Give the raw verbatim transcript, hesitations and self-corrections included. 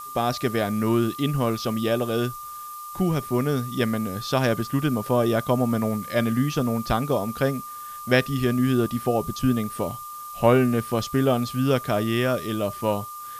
bare skal være noget indhold, som I allerede kunne have fundet, jamen så har jeg besluttet mig for, at jeg kommer med nogle analyser, nogle tanker omkring, hvad de her nyheder de får betydning for holdene, for spillerens videre karriere, eller for